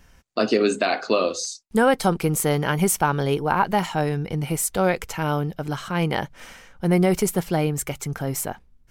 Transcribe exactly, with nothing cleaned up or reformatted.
Like it was that close. Noah Tompkinson and his family were at their home in the historic town of Lahaina when they noticed the flames getting closer.